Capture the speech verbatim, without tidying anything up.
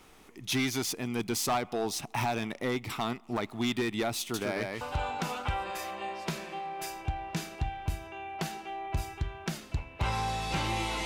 Jesus and the disciples had an egg hunt like we did yesterday.